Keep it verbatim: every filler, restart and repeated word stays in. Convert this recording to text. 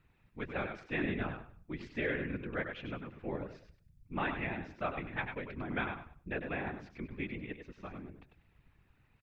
Without standing up, we stared in the direction of the forest, my hand stopping halfway to my mouth, Ned Land's completing its assignment.